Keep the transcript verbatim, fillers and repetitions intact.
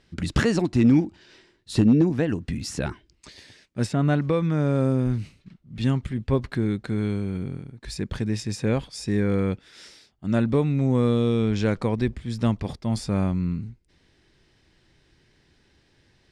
Plus, présentez-nous ce nouvel opus. Bah, c'est un album euh, bien plus pop que, que, que ses prédécesseurs. C'est euh, un album où euh, j'ai accordé plus d'importance à...